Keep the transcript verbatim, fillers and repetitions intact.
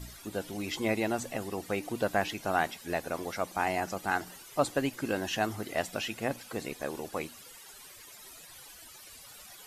kutató is nyerjen az Európai Kutatási Tanács legrangosabb pályázatán, az pedig különösen, hogy ezt a sikert közép-európai